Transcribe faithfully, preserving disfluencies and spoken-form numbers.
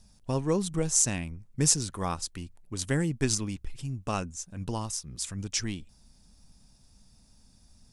While Rosebreast sang, Missus Grosbeak was very busily picking buds and blossoms from the tree.